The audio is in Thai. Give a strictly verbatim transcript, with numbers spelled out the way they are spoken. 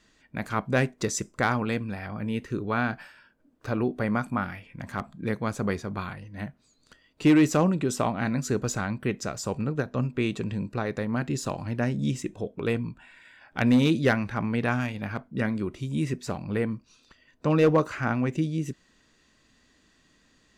นะครับได้เจ็ดสิบเก้าเล่มแล้วอันนี้ถือว่าทะลุไปมากมายนะครับเรียกว่าสบายๆนะ Key Result หนึ่งจุดสอง อ่านหนังสือภาษาอังกฤษสะสมตั้งแต่ต้นปีจนถึงปลายไตรมาสที่สองให้ได้ยี่สิบหกเล่มอันนี้ยังทำไม่ได้นะครับยังอยู่ที่ยี่สิบสองเล่มต้องเรียกว่าค้างไว้ที่ยี่สิบ